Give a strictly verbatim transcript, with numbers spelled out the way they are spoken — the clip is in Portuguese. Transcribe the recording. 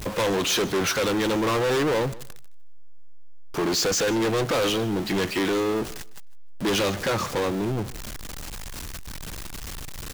Opa, o outro chapéu buscar a minha namorada é igual. Por isso essa é a minha vantagem. Não tinha que ir uh, viajar de carro para lá nenhum.